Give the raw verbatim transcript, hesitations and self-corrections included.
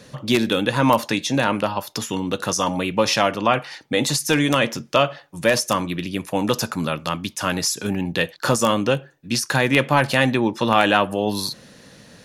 geri döndü. Hem hafta içinde hem de hafta sonunda kazanmayı başardılar. Manchester United da West Ham gibi ligin formda takımlarından bir tanesi önünde kazandı. Biz kaydı yaparken Liverpool hala Wolves